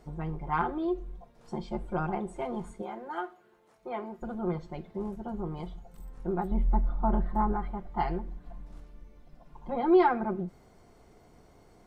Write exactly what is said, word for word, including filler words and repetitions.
Węgrami? W sensie Florencja, nie Sienna? Nie wiem, nie zrozumiesz tej gry, nie zrozumiesz. Tym bardziej w tak chorych ranach jak ten. To ja miałam robić